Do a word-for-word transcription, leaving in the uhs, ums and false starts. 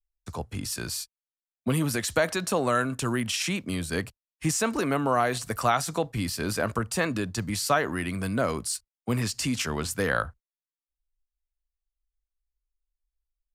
musical pieces. When he was expected to learn to read sheet music, he simply memorized the classical pieces and pretended to be sight-reading the notes when his teacher was there.